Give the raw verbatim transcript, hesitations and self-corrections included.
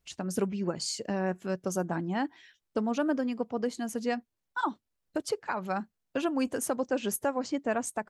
czy tam zrobiłeś w to zadanie, to możemy do niego podejść na zasadzie, o, to ciekawe, że mój sabotażysta właśnie teraz tak